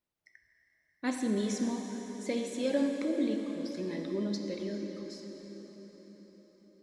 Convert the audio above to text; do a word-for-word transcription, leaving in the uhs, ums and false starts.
Asimismo, se hicieron públicos en algunos periódicos.